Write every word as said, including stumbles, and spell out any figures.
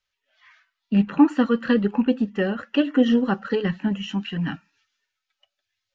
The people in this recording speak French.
Il prend sa retraite de compétiteur quelques jours après la fin du championnat.